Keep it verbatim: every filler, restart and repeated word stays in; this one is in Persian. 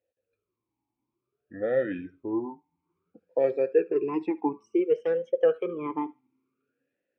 نری خب؟ آزاده به لج قدسی به سرش داخل می‌رود.